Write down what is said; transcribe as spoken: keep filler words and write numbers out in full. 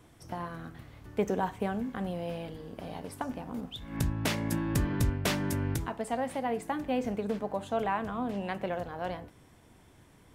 Esta titulación a nivel eh, a distancia, vamos. A pesar de ser a distancia y sentirte un poco sola, ¿no?, ante el ordenador,